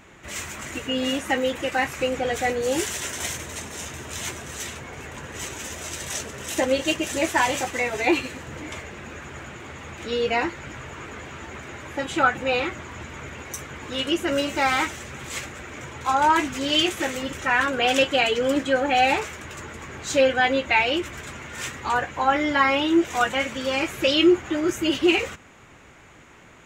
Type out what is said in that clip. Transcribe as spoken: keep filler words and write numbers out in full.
क्योंकि समीर के पास pink colour का नहीं है। समीर के कितने सारे कपड़े हो गए। ये रहा, सब शॉर्ट में है। ये भी समीर का है। और ये समीर का मैं लेके आई हूँ जो है शेरवानी टाइप, और ऑनलाइन ऑर्डर दिया है सेम टू सेम।